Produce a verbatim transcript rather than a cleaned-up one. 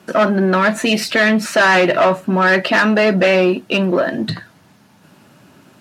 on the northeastern side of Morecambe Bay, England.